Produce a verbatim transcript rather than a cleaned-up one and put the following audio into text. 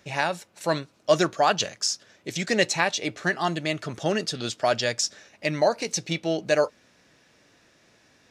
have from other projects. If you can attach a print-on-demand component to those projects and market to people that are